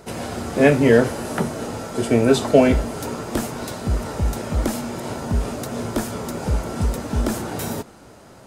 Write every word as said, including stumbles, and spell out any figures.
and here, between this point